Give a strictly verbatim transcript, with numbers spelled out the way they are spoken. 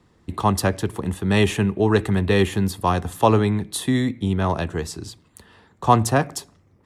Be contacted for information or recommendations via the following two email addresses: contact